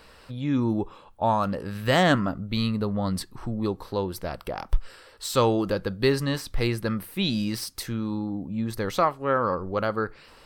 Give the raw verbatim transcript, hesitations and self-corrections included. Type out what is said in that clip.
you on them being the ones who will close that gap, so that the business pays them fees to use their software or whatever,